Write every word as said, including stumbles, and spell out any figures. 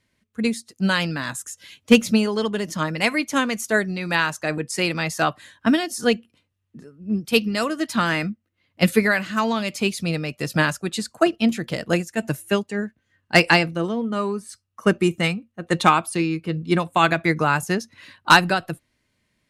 produced nine masks. It takes me a little bit of time. And every time I'd start a new mask, I would say to myself, I'm going to like take note of the time and figure out how long it takes me to make this mask, which is quite intricate. Like it's got the filter. I, I have the little nose clippy thing at the top so you can, you don't fog up your glasses. I've got the